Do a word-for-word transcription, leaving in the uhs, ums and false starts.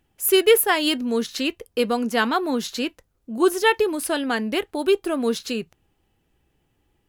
সিদি সাইয়েদ মসজিদ এবং জামা মসজিদ গুজরাটি মুসলমানদের পবিত্র মসজিদ।